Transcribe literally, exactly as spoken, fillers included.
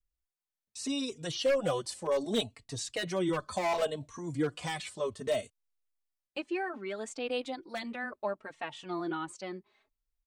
See the show notes for a link to schedule your call and improve your cash flow today. If you're a real estate agent, lender, or professional in Austin,